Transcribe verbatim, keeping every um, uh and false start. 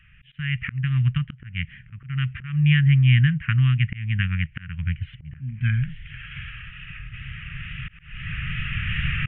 수사에 당당하고 떳떳하게 그러나 불합리한 행위에는 단호하게 대응해 나가겠다라고 밝혔습니다. 네.